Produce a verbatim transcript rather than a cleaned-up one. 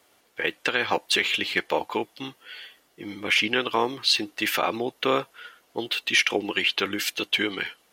Weitere hauptsächliche Baugruppen im Maschinenraum sind die Fahrmotor- und die Stromrichter-Lüftertürme.